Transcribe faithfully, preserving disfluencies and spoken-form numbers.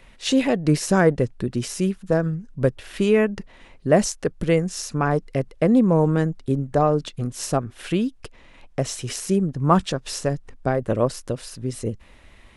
She had decided to deceive them, but feared lest the prince might at any moment indulge in some freak, as he seemed much upset by the Rostovs' visit.